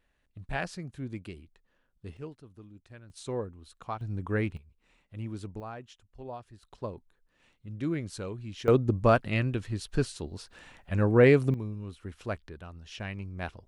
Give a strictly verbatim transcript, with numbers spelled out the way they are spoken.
In passing through the gate, the hilt of the lieutenant's sword was caught in the grating, and he was obliged to pull off his cloak. In doing so, he showed the butt end of his pistols, and a ray of the moon was reflected on the shining metal.